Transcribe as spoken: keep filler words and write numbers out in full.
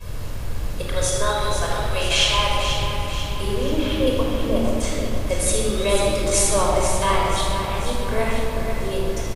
It was marvelous like a grey shadow, illuminating object that seemed ready to dissolve the silence of any breath or wind.